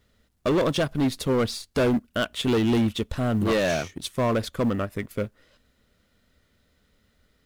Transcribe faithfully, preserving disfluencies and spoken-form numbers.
A lot of Japanese tourists don't actually leave Japan much. Yeah. It's far less common, I think, for